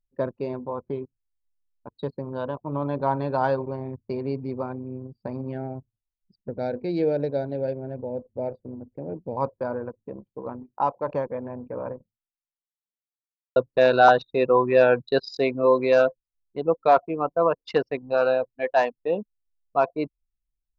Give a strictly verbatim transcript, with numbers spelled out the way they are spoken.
करके हैं, बहुत ही अच्छे सिंगर हैं। उन्होंने गाने गाए हुए हैं, तेरी दीवानी, सैयां, इस प्रकार के ये वाले गाने भाई मैंने बहुत बार सुन रखे हैं भाई, बहुत प्यारे लगते हैं मुझको गाने। आपका क्या कहना है इनके बारे में? मतलब कैलाश खेर हो गया, अरिजीत सिंह हो गया, ये लोग काफी मतलब अच्छे सिंगर है अपने टाइम पे। बाकी